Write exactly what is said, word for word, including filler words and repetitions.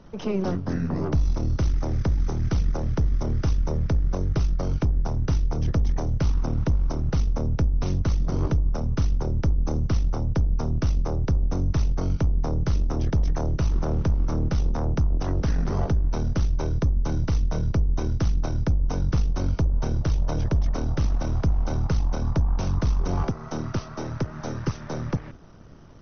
Tequila.